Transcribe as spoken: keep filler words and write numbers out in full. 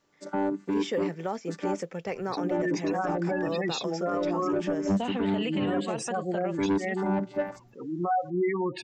We should have laws in place to protect not only the parents of a couple but also the child's interests. صح بيخليك اللي هو مش عارفة تتصرفي.